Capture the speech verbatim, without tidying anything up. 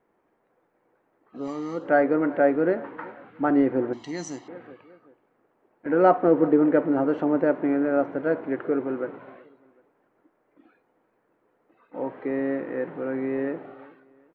Try করবেন, try করে বানিয়ে ফেলবেন। ঠিক আছে, এটা হলো আপনার উপর ডিপেন্ড করে, আপনার হাতের সময়তে আপনি রাস্তাটা ক্রিয়েট করে ফেলবেন। ওকে, এরপরে গিয়ে